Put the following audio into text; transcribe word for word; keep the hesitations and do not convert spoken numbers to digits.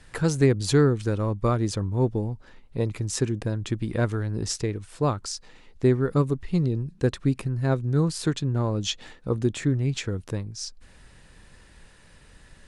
Because they observed that all bodies are mobile, and considered them to be ever in a state of flux, they were of opinion that we can have no certain knowledge of the true nature of things.